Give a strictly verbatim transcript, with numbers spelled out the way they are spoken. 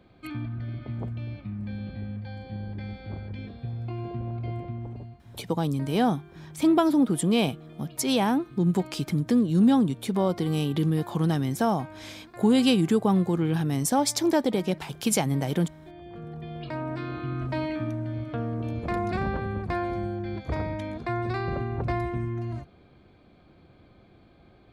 유튜버가 있는데요. 생방송 도중에 뭐 쯔양, 문복희 등등 유명 유튜버 등의 이름을 거론하면서 고액의 유료 광고를 하면서 시청자들에게 밝히지 않는다. 이런